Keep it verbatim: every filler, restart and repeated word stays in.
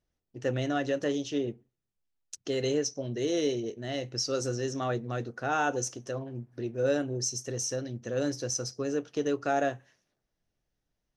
E também não adianta a gente querer responder, né? Pessoas às vezes mal, mal educadas, que estão brigando, se estressando em trânsito, essas coisas, porque daí o cara